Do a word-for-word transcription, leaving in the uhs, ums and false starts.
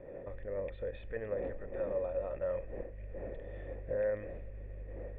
talking about. So it's spinning like a propeller like that now. Um,